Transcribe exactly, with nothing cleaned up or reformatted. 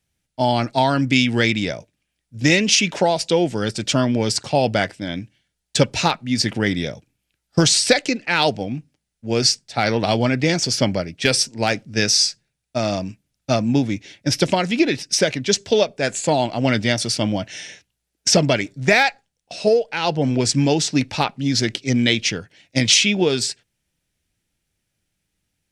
on R and B radio. Then she crossed over, as the term was called back then, to pop music radio. Her second album was titled I Want to Dance with Somebody, just like this um, uh, movie. And Stefan, if you get a second, just pull up that song, I Want to Dance with Someone, Somebody. That whole album was mostly pop music in nature. And she was